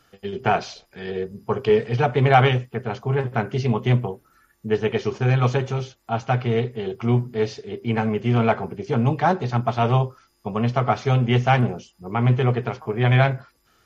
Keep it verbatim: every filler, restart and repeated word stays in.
el T A S, eh, porque es la primera vez que transcurre tantísimo tiempo desde que suceden los hechos hasta que el club es eh, inadmitido en la competición. Nunca antes han pasado, como en esta ocasión, diez años. Normalmente lo que transcurrían eran